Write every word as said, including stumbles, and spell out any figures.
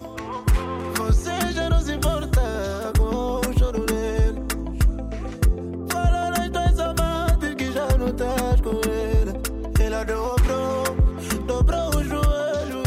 Você já não se importa com o choro dele. Fala das tuas amantes que já não estás com ele. Ela dobrou, dobrou o joelho